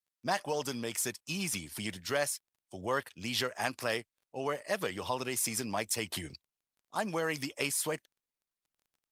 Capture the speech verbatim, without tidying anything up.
Mack Weldon makes it easy for you to dress for work, leisure, and play, or wherever your holiday season might take you. I'm wearing the Ace Sweat